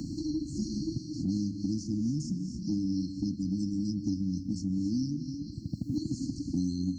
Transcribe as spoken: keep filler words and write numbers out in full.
tres hermosos, que fue también un antes y una especie de vida.